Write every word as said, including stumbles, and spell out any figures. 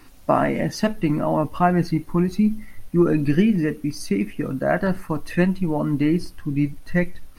By accepting our privacy policy, you agree that we save your data for twenty-one days to detect